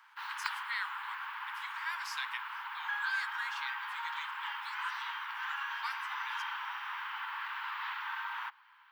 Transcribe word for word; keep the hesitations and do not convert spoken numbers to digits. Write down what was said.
It's a rare one. If you have a second, I would really appreciate it if you could leave a good review. Platform is